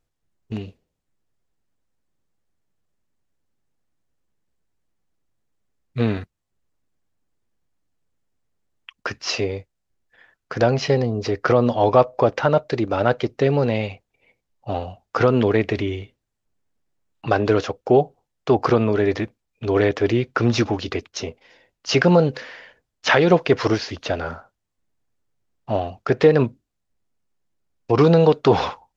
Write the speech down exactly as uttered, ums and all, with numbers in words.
음, 음, 그치. 그 당시에는 이제 그런 억압과 탄압들이 많았기 때문에, 어, 그런 노래들이 만들어졌고, 또 그런 노래들, 노래들이 금지곡이 됐지. 지금은 자유롭게 부를 수 있잖아. 어, 그때는 부르는 것도